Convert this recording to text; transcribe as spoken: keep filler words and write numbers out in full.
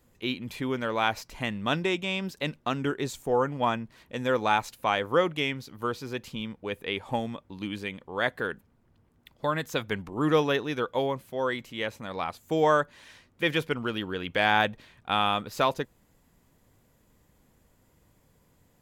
eight and two in their last ten Monday games, and under is four and one in their last five road games versus a team with a home losing record. Hornets have been brutal lately. They're oh and four A T S in their last four. They've just been really, really bad. Um, Celtics